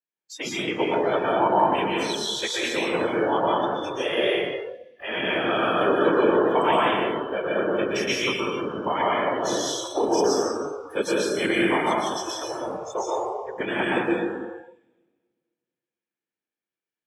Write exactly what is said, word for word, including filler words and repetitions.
sixty people program on sixty people today, and uh, they're finding that the cheaper buyers over because this maybe costs so you're going to have to